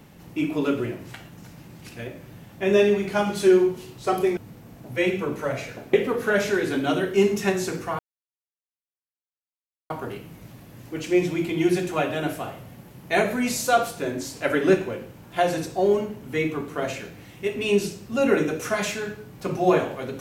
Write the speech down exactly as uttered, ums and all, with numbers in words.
equilibrium. Okay? And then we come to something, vapor pressure. Vapor pressure is another intensive property, which means we can use it to identify. Every substance, every liquid, has its own vapor pressure. It means literally the pressure to boil, or the